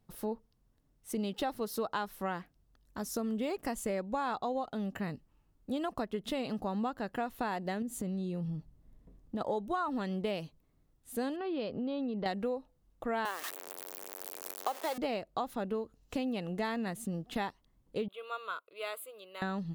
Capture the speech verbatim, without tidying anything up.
fo sinitwafo so afra asomdwe kasa ebo a owo nkran nyino kwatwetwe nkomba kakra fa adam sini hu na obu ahonde sanu ye nenyi dado kra opede ofado Kenyan Ghana sincha ejuma ma wiase nyina hu